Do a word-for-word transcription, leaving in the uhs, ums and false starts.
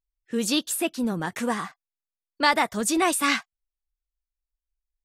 富士奇跡の幕はまだ閉じないさ。